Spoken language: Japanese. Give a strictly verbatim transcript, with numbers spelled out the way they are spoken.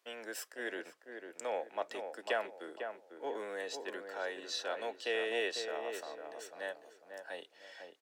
ミングスクールの、まあ、テックキャンプを運営している会社の経営者さんですね。はい、